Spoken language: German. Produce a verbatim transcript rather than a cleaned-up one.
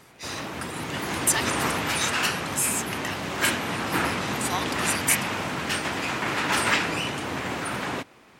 Fortgesetzt.